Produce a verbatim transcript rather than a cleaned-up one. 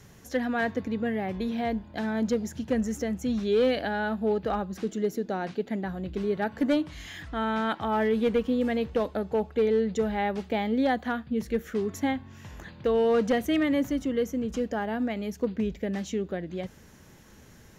Custard हमारा तकरीबन ready है। जब इसकी कंसिस्टेंसी ये हो तो आप इसको चूल्हे से उतार के ठंडा होने के लिए रख दें। और ये देखिए, ये मैंने एक कॉकटेल जो है वो कैन लिया था, ये उसके फ्रूट्स हैं। तो जैसे ही मैंने इसे चूल्हे से नीचे उतारा, मैंने इसको बीट करना शुरू कर दिया।